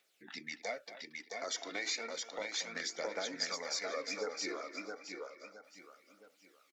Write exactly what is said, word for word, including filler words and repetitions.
Intimitat, intimitat, es coneixen, es coneixen més detalls de la seva vida privada.